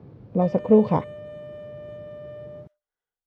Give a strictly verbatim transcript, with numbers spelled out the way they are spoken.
รอสักครู่ค่ะ